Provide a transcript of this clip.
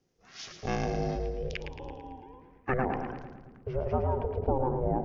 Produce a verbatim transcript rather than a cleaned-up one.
Alors, je, je reviens un tout petit peu en arrière.